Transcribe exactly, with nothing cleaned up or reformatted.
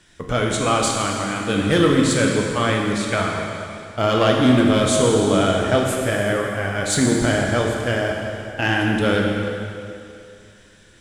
proposed last time round, and Hillary said were pie in the sky, uh, like universal uh, health care, uh, single-payer health care, and uh,